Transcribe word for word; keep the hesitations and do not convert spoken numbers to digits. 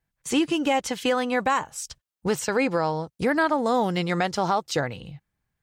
so you can get to feeling your best. With Cerebral, you're not alone in your mental health journey.